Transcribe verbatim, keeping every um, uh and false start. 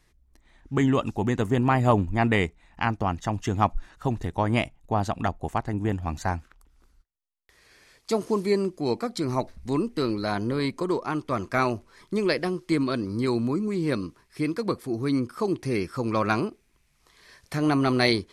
Bình luận của biên tập viên Mai Hồng nhan đề an toàn trong trường học không thể coi nhẹ qua giọng đọc của phát thanh viên Hoàng Sang. Trong khuôn viên của các trường học vốn tưởng là nơi có độ an toàn cao, nhưng lại đang tiềm ẩn nhiều mối nguy hiểm khiến các bậc phụ huynh không thể không lo lắng. Tháng năm năm nay,